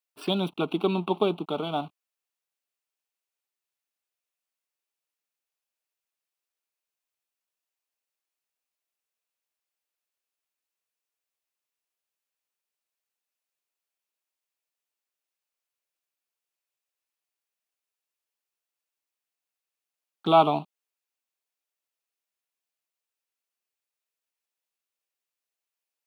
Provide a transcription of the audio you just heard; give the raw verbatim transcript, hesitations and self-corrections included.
Platícame un poco de tu carrera. Claro.